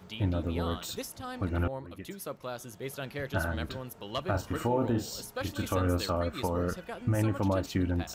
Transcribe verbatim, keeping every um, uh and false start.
In other words, this time we're in the form of two subclasses based on characters from everyone's beloved as before, this, these tutorials are for mainly for my students